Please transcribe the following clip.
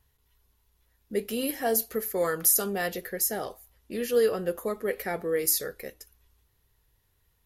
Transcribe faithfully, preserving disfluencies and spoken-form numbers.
McGee has performed some magic herself, usually on the corporate cabaret circuit.